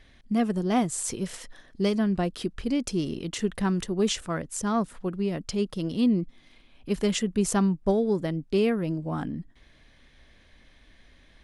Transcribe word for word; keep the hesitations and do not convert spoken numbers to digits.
Nevertheless, if, led on by cupidity, it should come to wish for itself what we are taking in, if there should be some bold and daring one,